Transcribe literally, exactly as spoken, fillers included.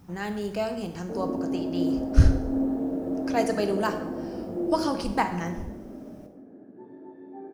หน้านี้แกก็เห็นทำตัวปกติดีใครจะไปรู้ล่ะว่าเขาคิดแบบนั้น